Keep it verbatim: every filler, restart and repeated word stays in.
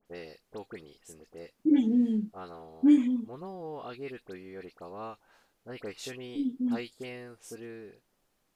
で遠くに住んでて、うんうんあのうんうん物をあげるというよりかは何か一緒に体験する